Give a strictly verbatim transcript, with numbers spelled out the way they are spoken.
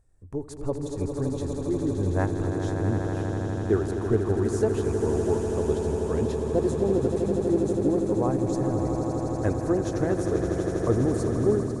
Books published in French is greater than that published in English. There is a critical reception for a work published in French that is one of the few things worth the writer's having, and French translators are the most important